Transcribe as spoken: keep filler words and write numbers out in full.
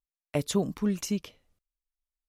Atompolitik